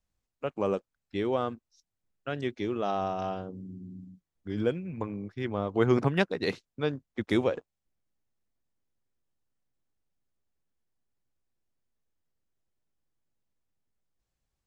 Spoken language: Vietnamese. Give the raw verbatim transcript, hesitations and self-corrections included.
rất là lực, kiểu um, nó như kiểu là người lính mừng khi mà quê hương thống nhất ấy chị, nó kiểu kiểu vậy.